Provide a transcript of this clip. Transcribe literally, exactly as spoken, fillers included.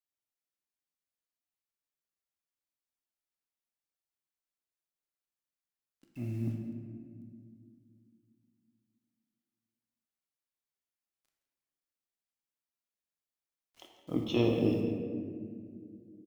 OK et